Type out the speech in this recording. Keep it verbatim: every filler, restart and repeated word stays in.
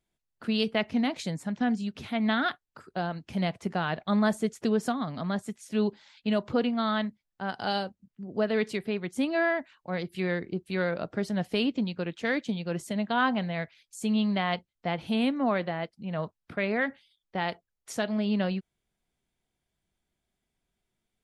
create that connection. Sometimes you cannot um, connect to God unless it's through a song, unless it's through, you know, putting on Uh, uh, whether it's your favorite singer, or if you're if you're a person of faith and you go to church and you go to synagogue and they're singing that that hymn or that, you know, prayer, that suddenly, you know, you